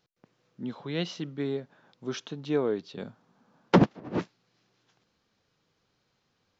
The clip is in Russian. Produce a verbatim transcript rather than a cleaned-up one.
Нихуя себе, вы что делаете?